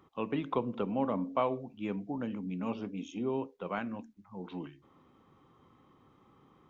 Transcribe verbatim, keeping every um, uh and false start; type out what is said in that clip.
El vell comte mor en pau i amb una lluminosa visió davant els ulls.